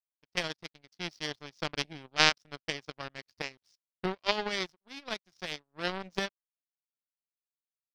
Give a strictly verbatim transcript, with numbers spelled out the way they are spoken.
Taylor taking it too seriously, somebody who laughs in the face of our mixtapes, who always, we like to say, ruins it.